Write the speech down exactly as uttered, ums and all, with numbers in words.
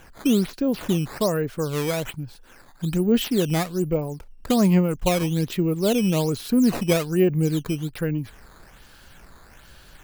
Sue still seemed sorry for her rashness, and to wish she had not rebelled, telling him at parting that she would let him know as soon as he got readmitted to the training.